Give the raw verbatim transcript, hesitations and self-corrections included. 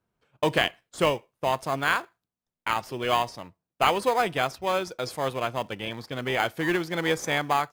Okay, so thoughts on that? Absolutely awesome. That was what my guess was as far as what I thought the game was going to be. I figured it was going to be a sandbox.